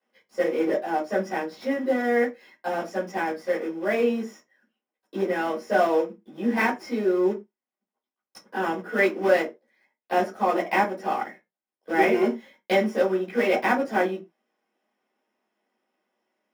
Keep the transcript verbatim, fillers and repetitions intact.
certain, uh, sometimes gender, uh, sometimes certain race, you know, so you have to um, create what is called an avatar, right? Mm-hmm. And so when you create an avatar, you